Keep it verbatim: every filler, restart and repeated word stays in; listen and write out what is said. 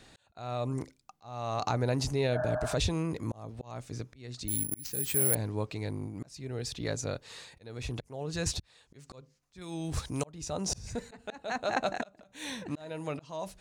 Um, uh, I'm an engineer by profession. My wife is a PhD researcher and working in Massey University as a innovation technologist. We've got two naughty sons, nine and one and a half.